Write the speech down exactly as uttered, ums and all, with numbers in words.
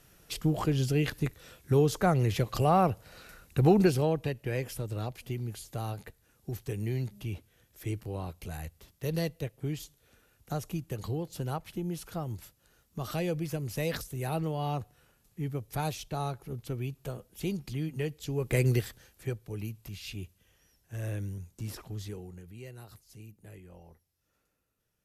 Letzte Woche ist es richtig losgegangen, ist ja klar. Der Bundesrat hat ja extra den Abstimmungstag auf den neunten Februar gelegt. Dann hat er gewusst, das gibt einen kurzen Abstimmungskampf. Man kann ja bis am sechsten Januar über die Festtage und so weiter, sind die Leute nicht zugänglich für politische ähm, Diskussionen. Weihnachtszeit, Neujahr.